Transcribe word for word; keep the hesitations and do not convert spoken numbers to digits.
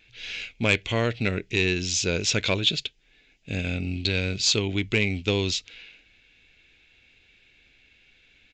My partner is a psychologist, and uh, so we bring those